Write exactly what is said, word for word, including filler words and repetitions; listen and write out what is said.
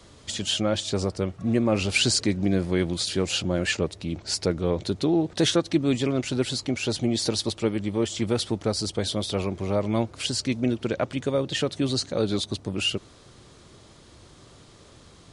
dwieście trzynaście, a zatem niemalże wszystkie gminy w województwie otrzymają środki z tego tytułu. Te środki były udzielone przede wszystkim przez Ministerstwo Sprawiedliwości we współpracy z Państwową Strażą Pożarną. Wszystkie gminy, które aplikowały te środki, uzyskały w związku z powyższym.